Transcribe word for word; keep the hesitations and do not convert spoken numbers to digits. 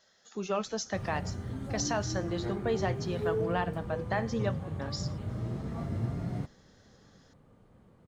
Pujols destacats que s'alcen des d'un paisatge irregular de pantans i llacunes.